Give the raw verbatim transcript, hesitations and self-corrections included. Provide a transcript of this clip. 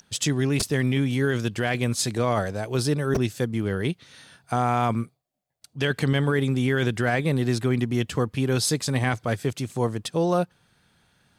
to release their new Year of the Dragon cigar. That was in early February. Um, they're commemorating the Year of the Dragon. It is going to be a Torpedo six point five by fifty-four Vitola.